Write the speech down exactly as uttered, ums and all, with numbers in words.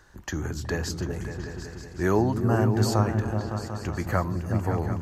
to his destiny. The old man decided to become involved